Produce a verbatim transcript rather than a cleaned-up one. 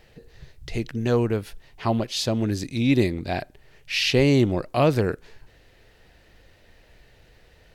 Take note of how much someone is eating, that shame or other.